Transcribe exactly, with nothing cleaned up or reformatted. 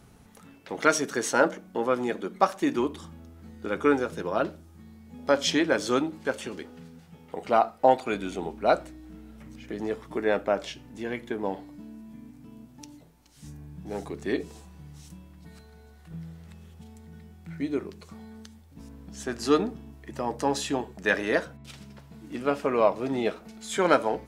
Donc là c'est très simple, on va venir de part et d'autre de la colonne vertébrale patcher la zone perturbée. Donc là, entre les deux omoplates, je vais venir coller un patch directement d'un côté, puis de l'autre. Cette zone est en tension derrière, il va falloir venir sur l'avant